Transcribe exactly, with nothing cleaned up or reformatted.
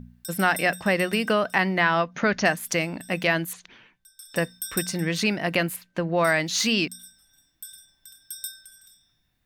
was not yet quite illegal, and now protesting against the Putin regime, against the war. And she